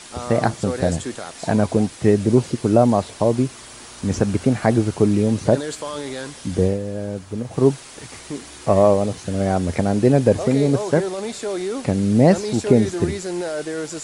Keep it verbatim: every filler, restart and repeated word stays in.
ازاي احسن سنه؟ انا كنت دروسي كلها مع اصحابي، مثبتين حجز كل يوم سبت، ب... بنخرج. اه وانا في ثانويه عامه كان عندنا درسين يوم السبت، كان ماس وكيمستري.